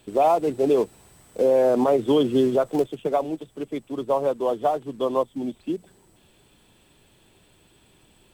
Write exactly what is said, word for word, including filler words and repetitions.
entendeu? É, mas hoje já começou a chegar muitas prefeituras ao redor já ajudando o nosso município.